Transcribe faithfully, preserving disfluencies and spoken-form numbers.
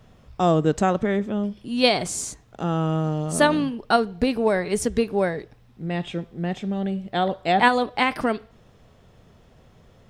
Oh, the Tyler Perry film? Yes. Uh, Some a big word. It's a big word. Matri- matrimony? Al- at- Al- acrom-